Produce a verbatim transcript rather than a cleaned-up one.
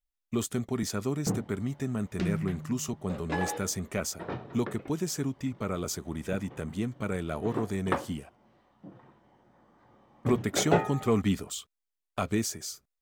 Los temporizadores te permiten mantenerlo incluso cuando no estás en casa, lo que puede ser útil para la seguridad y también para el ahorro de energía. Protección contra olvidos. A veces,